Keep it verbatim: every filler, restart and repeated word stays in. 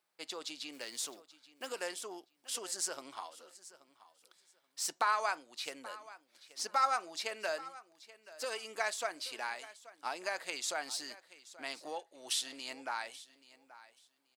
被救济金人数，那个人数数字是很好的，十八万五千人，十八万五千人，这个应该算起来啊，应该可以算是美国五十年来